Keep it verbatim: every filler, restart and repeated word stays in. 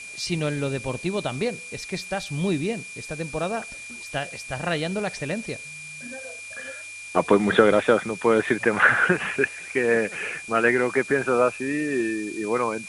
sino en lo deportivo también. Es que estás muy bien. Esta temporada está, estás rayando la excelencia. Ah, pues muchas gracias, no puedo decirte más. Es que me alegro que piensas así y, y bueno,